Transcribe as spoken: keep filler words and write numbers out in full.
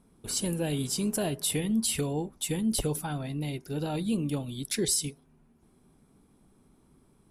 现在已经在全球全球范围内得到应用一致性。